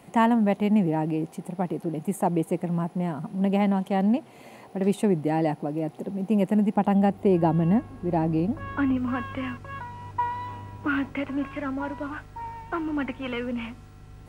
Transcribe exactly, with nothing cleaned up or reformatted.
තාලම වැටෙන්නේ විරාගයේ චිත්‍රපටය තුල. ඉතින් සබ්බේසේකර මහත්මයා මුණ ගැහෙනවා කියන්නේ අපේ විශ්වවිද්‍යාලයක් වගේ අතරම. ඉතින් එතනදී පටන් ගත්තේ ගමන විරාගයෙන්. අනේ මහත්තයා. මහත්තයාට මෙච්චර අමාරු බව අම්මා මට කියලා එව්වේ නැහැ.